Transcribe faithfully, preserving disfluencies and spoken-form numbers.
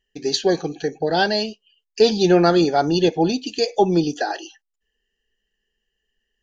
dei suoi contemporanei, egli non aveva mire politiche o militari.